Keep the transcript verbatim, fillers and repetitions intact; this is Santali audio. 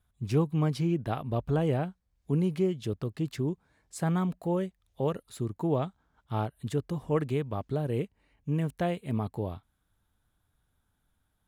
ᱡᱚᱜᱽᱢᱟᱺᱡᱷᱤᱭ ᱫᱟᱜ ᱵᱟᱯᱞᱟᱭᱟ ᱩᱱᱤᱜᱮ ᱡᱚᱛᱚ ᱠᱤᱪᱷᱩ ᱥᱟᱱᱟᱢ ᱠᱚᱭ ᱚᱨ ᱥᱩᱨ ᱠᱚᱣᱟ ᱟᱨ ᱡᱚᱛᱚ ᱦᱚᱲᱜᱮ ᱵᱟᱯᱞᱟ ᱨᱮ ᱱᱮᱣᱛᱟᱭ ᱮᱢᱟ ᱠᱚᱣᱟ ᱾